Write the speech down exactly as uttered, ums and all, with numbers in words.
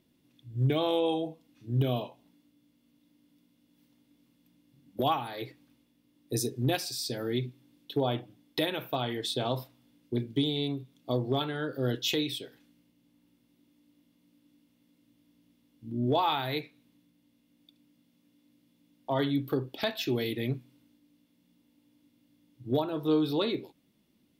No, no. Why is it necessary to identify yourself with being a runner or a chaser? Why are you perpetuating one of those labels?